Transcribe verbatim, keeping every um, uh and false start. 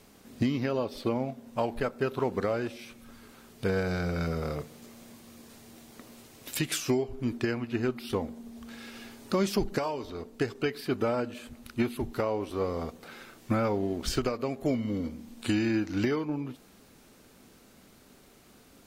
em relação ao que a Petrobras é, fixou em termos de redução. Então, isso causa perplexidade, isso causa, né, o cidadão comum que leu no